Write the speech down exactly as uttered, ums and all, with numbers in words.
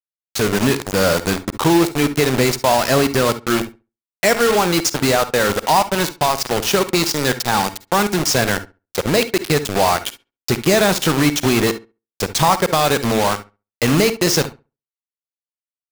to the new, the, the coolest new kid in baseball, Ellie De La Cruz. Everyone needs to be out there as often as possible, showcasing their talents front and center, to make the kids watch, to get us to retweet it, to talk about it more, and make this a